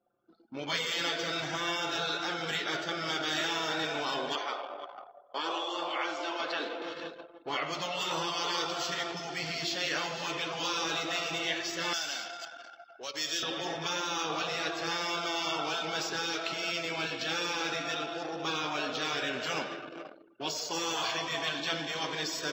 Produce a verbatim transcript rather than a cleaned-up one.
مبينة هذا الأمر أتم بيان وأوضحا. قال الله عز وجل: واعبدوا الله ولا تشركوا به شيئا وبالوالدين إحسانا وبذي القربى واليتامى والمساكين والجار ذي القربى والجار الجنب والصاحب بالجنب وابن السبيل